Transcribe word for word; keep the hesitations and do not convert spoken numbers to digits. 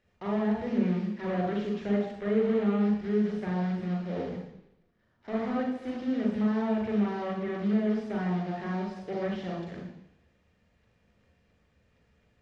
All afternoon, however, she trudged bravely on through the silence and the cold, her heart sinking as mile after mile there was no sign of a house or a shelter.